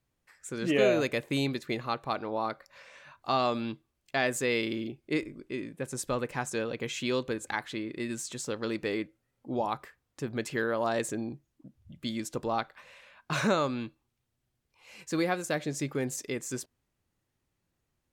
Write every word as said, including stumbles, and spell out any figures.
So there's yeah. clearly like a theme between hot pot and wok. Um, as a it, it, that's a spell that casts a, like a shield, but it's actually it is just a really big wok to materialize and be used to block. Um, so we have this action sequence. It's this